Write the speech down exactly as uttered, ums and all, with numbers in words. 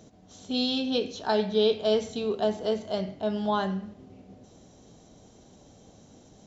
C H I J S U S S and M one